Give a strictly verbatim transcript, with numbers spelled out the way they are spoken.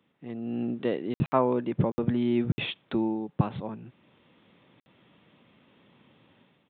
and that is how they probably wish to pass on.